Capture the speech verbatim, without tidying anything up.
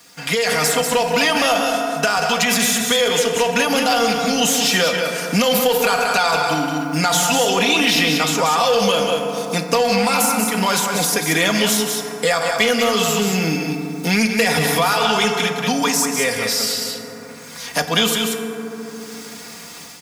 guerra, se o problema da, do desespero, se o problema da angústia não for tratado na sua origem, na sua alma, então o máximo que nós conseguiremos é apenas um, um intervalo entre duas guerras. É por isso